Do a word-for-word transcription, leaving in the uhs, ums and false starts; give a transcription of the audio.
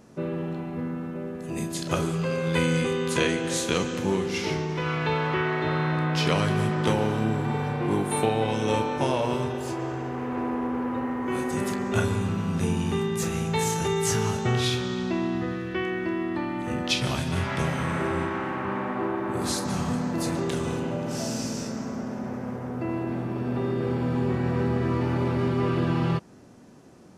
And it only takes a push. China doll will fall apart. But it only takes a touch, and China doll will start to dance.